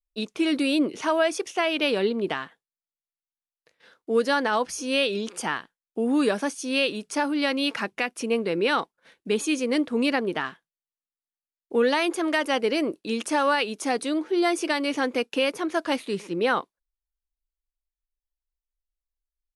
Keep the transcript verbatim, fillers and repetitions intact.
이틀 뒤인 사월 십사일에 열립니다. 오전 아홉 시에 일 차, 오후 여섯 시에 이 차 훈련이 각각 진행되며 메시지는 동일합니다. 온라인 참가자들은 일 차와 이 차 중 훈련 시간을 선택해 참석할 수 있으며